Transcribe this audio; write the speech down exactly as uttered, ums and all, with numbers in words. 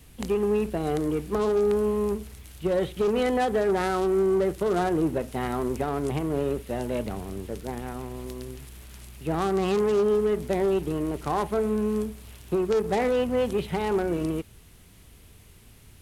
Didn't we find it moan? Just give me another round before I leave a town. John Henry fell dead on the ground. John Henry was buried in the coffin. He was buried with his hammer in his